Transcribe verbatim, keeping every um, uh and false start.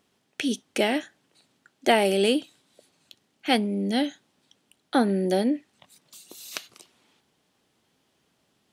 pike, deilig, hendene, anden.